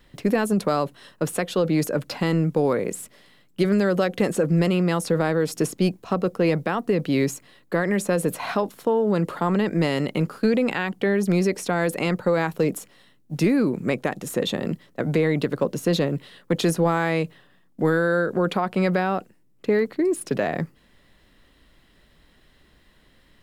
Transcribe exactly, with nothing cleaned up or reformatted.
two thousand twelve, of sexual abuse of ten boys. Given the reluctance of many male survivors to speak publicly about the abuse, Gartner says it's helpful when prominent men, including actors, music stars, and pro athletes, do make that decision, that very difficult decision, which is why we're we're talking about Terry Crews today.